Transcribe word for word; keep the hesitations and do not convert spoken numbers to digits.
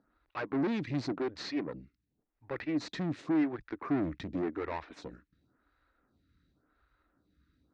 I believe he's a good seaman, but he's too free with the crew to be a good officer.